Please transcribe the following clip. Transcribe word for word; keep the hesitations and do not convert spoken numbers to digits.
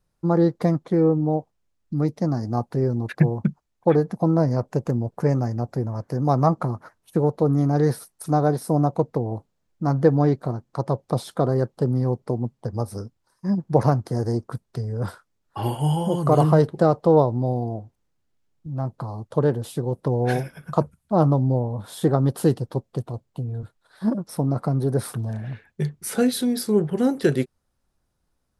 あまり研究も向いてないなというのと、これ、こんなんやってても食えないなというのがあって、まあなんか仕事になり、つながりそうなことを何でもいいから片っ端からやってみようと思って、まずボランティアで行くっていう。そこああ、から入っなるほど。た後はもう、なんか取れる仕事をか、あのもうしがみついて取ってたっていう、そんな感じですね。え、最初にそのボランティアで